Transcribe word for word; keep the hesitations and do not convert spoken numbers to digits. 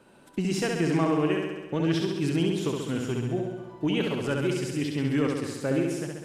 В пятьдесят без малого лет он решил изменить собственную судьбу, уехал за двести с лишним верст из столицы,